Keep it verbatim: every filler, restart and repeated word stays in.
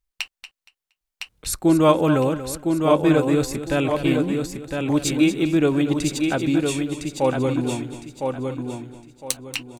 Skundwa olor, skundwa biro dhi osiptal kiny, buchgi ibiro winj tich abich, odwa duong'.